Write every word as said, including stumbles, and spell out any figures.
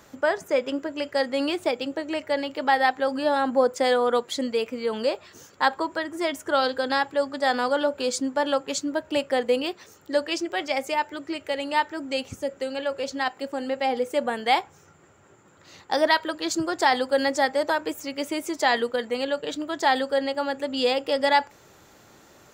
पर सेटिंग पर क्लिक कर देंगे। सेटिंग पर क्लिक करने के बाद आप लोग यहाँ बहुत सारे और ऑप्शन देख रहे होंगे। आपको ऊपर की साइड स्क्रॉल करना, आप लोगों को जाना होगा लोकेशन पर। लोकेशन पर क्लिक कर देंगे। लोकेशन पर जैसे आप लोग क्लिक करेंगे आप लोग देख ही सकते होंगे लोकेशन आपके फ़ोन में पहले से बंद है। अगर आप लोकेशन को चालू करना चाहते हैं तो आप इस तरीके से इसे चालू कर देंगे। लोकेशन को चालू करने का मतलब ये है कि अगर आप